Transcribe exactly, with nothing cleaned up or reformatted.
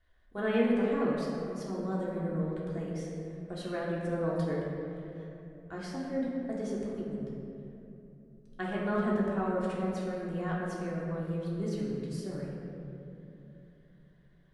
When I entered the house and saw Mother in her old place, her surroundings unaltered, I suffered a disappointment. I had not had the power of transferring the atmosphere of my year's misery to Surrey.